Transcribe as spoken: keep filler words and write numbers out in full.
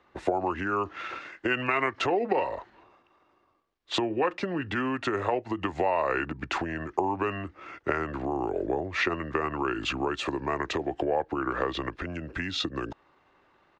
a farmer here in Manitoba. So what can we do to help the divide between urban and rural? Well, Shannon Van Raes, who writes for the Manitoba Cooperator, has an opinion piece in the